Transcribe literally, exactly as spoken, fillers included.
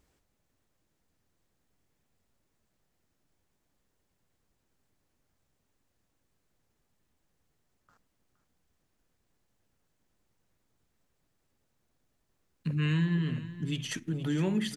Hmm, hiç duymamıştım